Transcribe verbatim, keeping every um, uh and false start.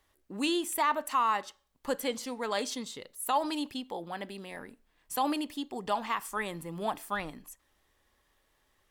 We sabotage potential relationships. So many people want to be married. So many people don't have friends and want friends.